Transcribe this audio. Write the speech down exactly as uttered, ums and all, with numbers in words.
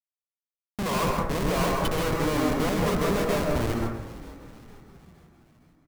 Nossa, legal.